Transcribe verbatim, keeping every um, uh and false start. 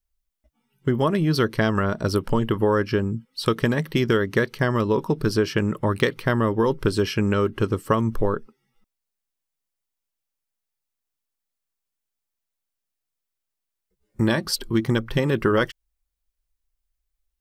We want to use our camera as a point of origin, so connect either a GetCamera local position or GetCamera world position node to the From port. Next, we can obtain a direction